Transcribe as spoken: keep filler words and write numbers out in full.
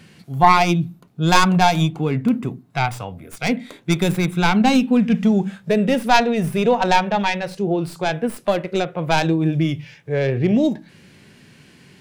while lambda equal to two. That's obvious, right? Because if lambda equal to two, then this value is zero, a lambda minus two whole square, this particular value will be uh, removed.